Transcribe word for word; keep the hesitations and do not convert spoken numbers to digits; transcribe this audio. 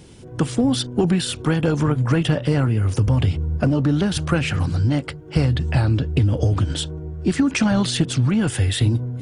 The force will be spread over a greater area of the body, and there'll be less pressure on the neck, head, and inner organs. If your child sits rear-facing,